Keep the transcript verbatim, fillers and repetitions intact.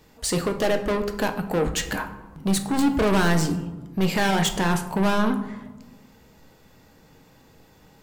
psychoterapeutka a koučka. Diskuzi provází Michála Štávková,